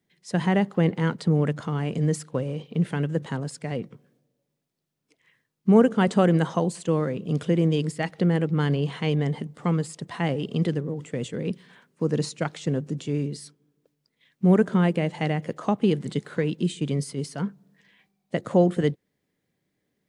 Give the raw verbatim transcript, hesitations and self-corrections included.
So Haddak went out to Mordecai in the square in front of the palace gate. Mordecai told him the whole story, including the exact amount of money Haman had promised to pay into the royal treasury for the destruction of the Jews. Mordecai gave Haddak a copy of the decree issued in Susa that called for the